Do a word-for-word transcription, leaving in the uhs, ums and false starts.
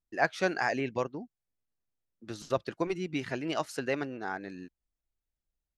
الاكشن قليل برضو. بالظبط، الكوميدي بيخليني افصل دايما عن ال...